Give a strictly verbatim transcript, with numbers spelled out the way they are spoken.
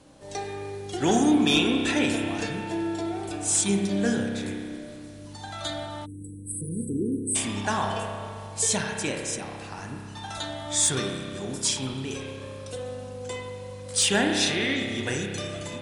如鸣佩环，心乐之。曲道下见小潭，水流清冽。全石以为笔，